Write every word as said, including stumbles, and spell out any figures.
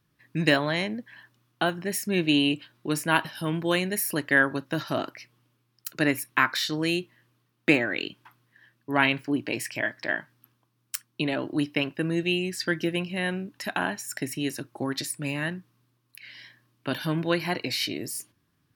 villain of this movie was not Homeboy and the Slicker with the hook, but it's actually Barry, Ryan Felipe's character. You know, we thank the movies for giving him to us because he is a gorgeous man, but Homeboy had issues.